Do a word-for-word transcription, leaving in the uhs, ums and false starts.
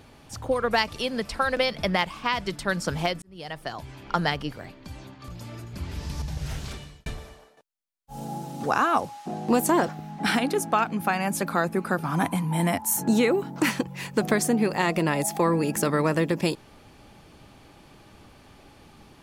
quarterback in the tournament, and that had to turn some heads in the N F L. I'm Maggie Gray. Wow. What's up? I just bought and financed a car through Carvana in minutes. You? The person who agonized four weeks over whether to pay